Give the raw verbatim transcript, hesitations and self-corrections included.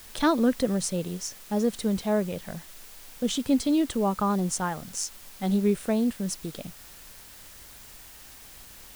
Count looked at Mercedes, as if to interrogate her, but she continued to walk on in silence, and he refrained from speaking.